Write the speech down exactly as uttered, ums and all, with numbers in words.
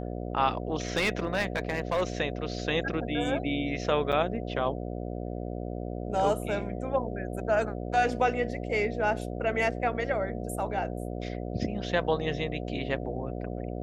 a, o centro, né? Que aqui a gente fala centro, o centro de, de salgado e tchau. Nossa, então, é muito bom mesmo. Eu gosto de bolinha de queijo. Acho, pra mim, acho que é o melhor de salgados. Sim, eu sei, a bolinhazinha de queijo é boa também.